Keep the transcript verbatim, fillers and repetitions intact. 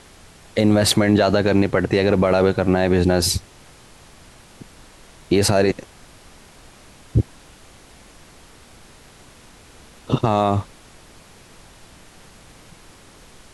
Investment ज़्यादा करनी पड़ती है अगर बड़ा भी करना है बिजनेस। ये सारी। हाँ